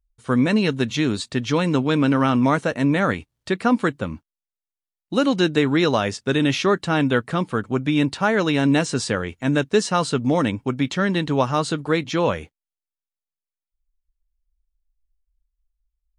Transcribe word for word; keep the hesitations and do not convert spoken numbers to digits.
for many of the Jews to join the women around Martha and Mary, to comfort them. Little did they realize that in a short time their comfort would be entirely unnecessary and that this house of mourning would be turned into a house of great joy.